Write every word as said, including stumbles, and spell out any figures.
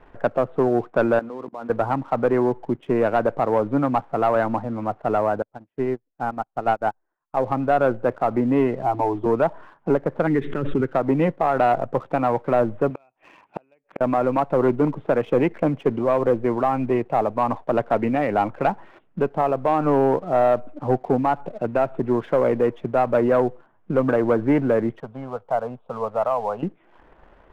که تاسو غوښتل نور باندې به هم خبرې وکړو چې هغه د پروازونو مسله وه، یوه مهمه مسله وه، د پنجشیر مسله ده او همدارس د کابینې موضوع ده. لکه څرنګه چې تاسو د کابینې په اړه پوښتنه وکړه، زه به لږ معلومات اورېدونکو سره شریک کړم چې دوه ورځې وړاندې طالبانو خپله کابینه اعلان کړه. د طالبانو حکومت داسې جوړ شوی دی چې دا به یو لومړی وزیر لري چې دوی ورته رئیس الوزرا وایي.